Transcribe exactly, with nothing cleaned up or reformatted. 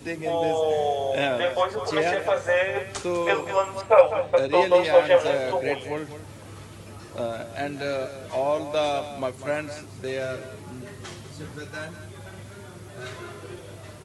Uh, Depois eu comecei a fazer to, pelo plano de saúde. Really, I'm uh, grateful. Uh, and uh, all the my friends, they are.